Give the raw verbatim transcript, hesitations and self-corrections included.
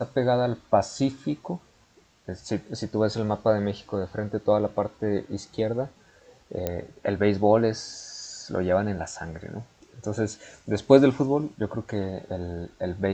está pegada al Pacífico. Si, si tú ves el mapa de México de frente, toda la parte izquierda, eh, el béisbol es, lo llevan en la sangre, ¿no? Entonces, después del fútbol, yo creo que el, el